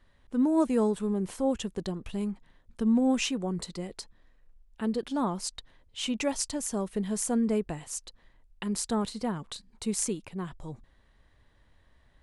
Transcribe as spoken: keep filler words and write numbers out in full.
The more the old woman thought of the dumpling, the more she wanted it, and at last she dressed herself in her Sunday best and started out to seek an apple.